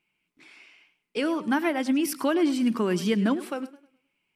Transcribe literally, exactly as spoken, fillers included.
Eu, na verdade, a minha escolha de ginecologia não foi